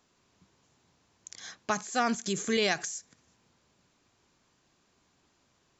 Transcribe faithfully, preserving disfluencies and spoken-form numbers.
пацанский флекс